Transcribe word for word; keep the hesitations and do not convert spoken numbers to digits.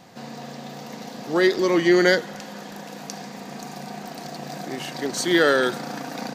Great little unit. As you can see, our